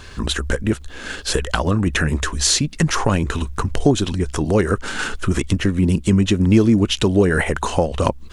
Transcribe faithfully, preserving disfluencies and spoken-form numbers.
Mister Pedgift, said Allan, returning to his seat and trying to look composedly at the lawyer through the intervening image of Neelie which the lawyer had called up.